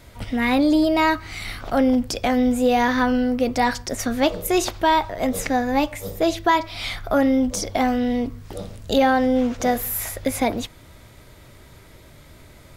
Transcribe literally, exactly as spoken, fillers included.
Nein, Lina. Und ähm, sie haben gedacht, es verwechselt sich bald. Es verwechselt sich bald. Und ähm, ja, und das ist halt nicht.